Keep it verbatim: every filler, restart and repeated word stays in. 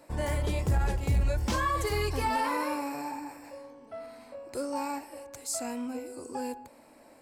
Да никак, и мы фатике. Она была той самой улыбкой.